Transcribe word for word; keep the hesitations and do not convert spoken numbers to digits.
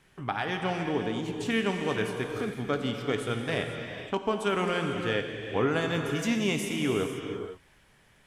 말 정도, 이십칠 일 정도가 됐을 때 큰 두 가지 이슈가 있었는데, 첫 번째로는 이제 원래는 디즈니의 씨이오였고